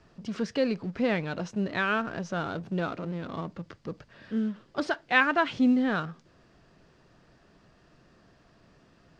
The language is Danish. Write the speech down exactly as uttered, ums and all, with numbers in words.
de forskellige grupperinger, der sådan er, altså nørderne og bup, bup, bup. Mm. Og så er der hende her,